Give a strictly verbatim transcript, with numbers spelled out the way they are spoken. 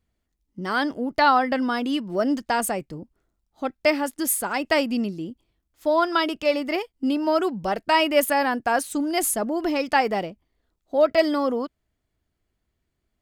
ನಾನ್ ಊಟ ಆರ್ಡರ್ ಮಾಡಿ ಒಂದ್ ತಾಸಾಯ್ತು, ಹೊಟ್ಟೆ ಹಸ್ದು ಸಾಯ್ತಾ ಇದೀನಿಲ್ಲಿ. ಫೋನ್ ಮಾಡಿ ಕೇಳಿದ್ರೆ ನಿಮ್ಮೋರು ಬರ್ತಾ ಇದೆ ಸರ್ ಅಂತ ಸುಮ್ನೆ ಸಬೂಬ್ ಹೇಳ್ತಾ ಇದಾರೆ. ಹೋಟೆಲ್‌ನೋರು